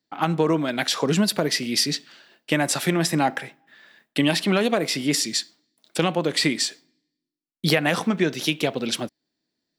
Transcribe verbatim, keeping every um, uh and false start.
αν μπορούμε, να ξεχωρίζουμε τις παρεξηγήσεις και να τις αφήνουμε στην άκρη. Και μιας και μιλάω για παρεξηγήσεις, θέλω να πω το εξής. Για να έχουμε ποιοτική και αποτελεσματική